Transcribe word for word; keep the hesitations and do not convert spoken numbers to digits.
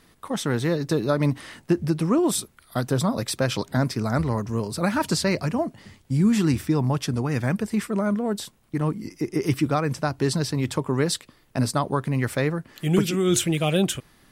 Of course there is, yeah. I mean, the, the, the rules, are, there's not like special anti-landlord rules. And I have to say, I don't usually feel much in the way of empathy for landlords. You know, if you got into that business and you took a risk and it's not working in your favour. You knew the you, rules when you got into it.